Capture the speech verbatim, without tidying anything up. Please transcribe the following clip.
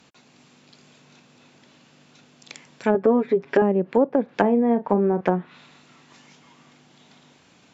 продолжить гарри поттер тайная комната